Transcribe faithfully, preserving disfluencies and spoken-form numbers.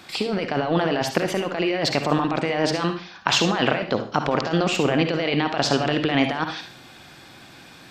de cada una de las trece localidades que forman parte de ADESGAM asuma el reto, aportando su granito de arena para salvar el planeta